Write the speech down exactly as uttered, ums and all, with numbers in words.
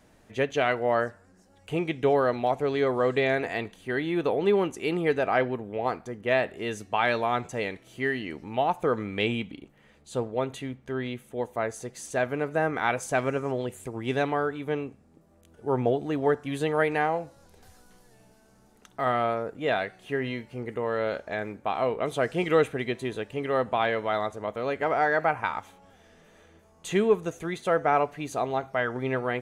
Jet Jaguar, King Ghidorah, Mothra Leo, Rodan, and Kiryu. The only ones in here that I would want to get is Biollante and Kiryu. Mothra, maybe. So one, two, three, four, five, six, seven of them. Out of seven of them, only three of them are even remotely worth using right now. Uh, yeah, Kiryu, King Ghidorah, and... Bi oh, I'm sorry, King Ghidorah is pretty good too. So King Ghidorah, Bio, Biollante, Mothra. Like, about half. Two of the three-star battle piece unlocked by arena rank